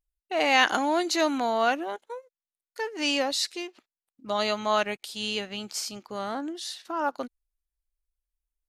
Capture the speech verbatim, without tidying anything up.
É, aonde eu moro, eu nunca vi. Eu acho que, bom, eu moro aqui há vinte e cinco anos. Fala com